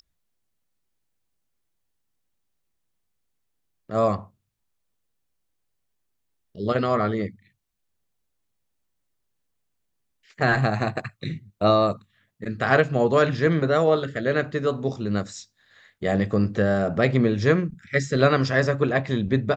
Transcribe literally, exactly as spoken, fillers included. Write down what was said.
اه، الله ينور عليك. اه، انت عارف موضوع الجيم ده هو اللي خلاني ابتدي اطبخ لنفسي. يعني كنت آه، باجي من الجيم احس ان انا مش عايز اكل اكل البيت